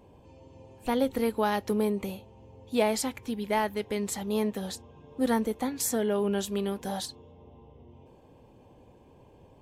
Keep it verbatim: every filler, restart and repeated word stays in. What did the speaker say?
Dale tregua a tu mente y a esa actividad de pensamientos durante tan solo unos minutos.